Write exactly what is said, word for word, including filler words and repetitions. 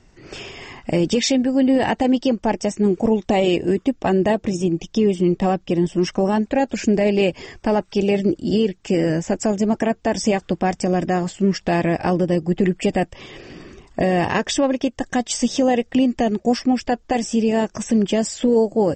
Жекшемби күнү Ата Мекен партиясынын курултайы өтүп, анда президенттикке өзүнүн талапкерин сунуш кылган турат. Ушундай эле талапкерлердин эрк, социал-демократтар сыяктуу партиялардагы сунуштары алдыда күтүлүп жатат. АКШ мамлекеттик катчысы Хиллари Клинтон Кошмо Штаттар Сирияга кысым жасоого